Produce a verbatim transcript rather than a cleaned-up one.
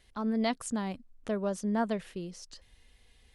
On the next night there was another feast.